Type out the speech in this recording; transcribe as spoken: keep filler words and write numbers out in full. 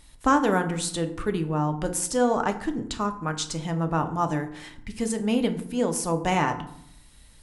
Father understood pretty well, but still I couldn't talk much to him about Mother because it made him feel so bad.